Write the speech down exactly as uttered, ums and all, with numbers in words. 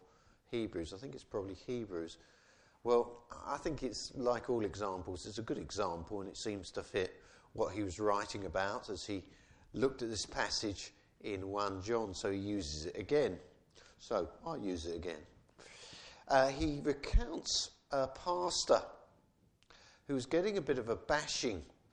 Hebrews. I think it's probably Hebrews. Well, I think it's like all examples. It's a good example, and it seems to fit what he was writing about as he looked at this passage in First John, so he uses it again. So I'll use it again. Uh, he recounts a pastor who was getting a bit of a bashing